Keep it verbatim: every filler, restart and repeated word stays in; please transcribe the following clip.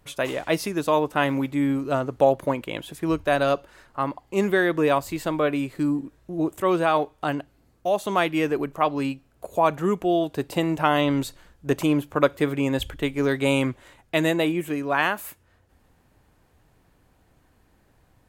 idea. I see this all the time. We do uh, the ballpoint game. So if you look that up, um, invariably I'll see somebody who w- throws out an awesome idea that would probably quadruple to ten times the team's productivity in this particular game, and then they usually laugh.